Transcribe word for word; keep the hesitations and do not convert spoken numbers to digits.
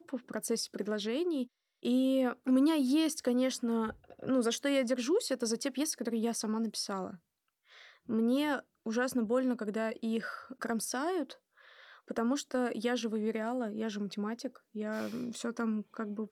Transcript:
в процессе предложений. И у меня есть, конечно, ну, за что я держусь, это за те пьесы, которые я сама написала. Мне ужасно больно, когда их кромсают, потому что я же выверяла, я же математик, я все там как бы